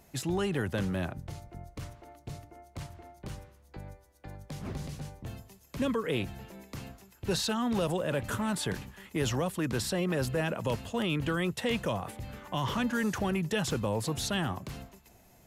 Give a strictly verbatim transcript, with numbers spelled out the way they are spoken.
later than men. Number eight. The sound level at a concert is roughly the same as that of a plane during takeoff, one hundred twenty decibels of sound.